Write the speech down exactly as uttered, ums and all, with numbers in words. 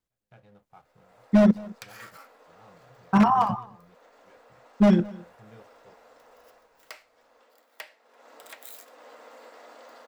夏天的话可能其他地方哦，嗯。